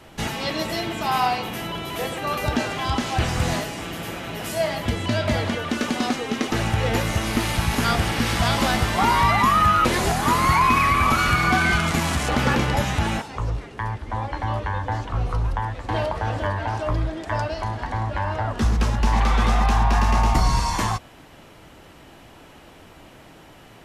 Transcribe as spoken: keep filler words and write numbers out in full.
It is inside. This goes on the top like this. And then instead of it, you come out with this. Now, now like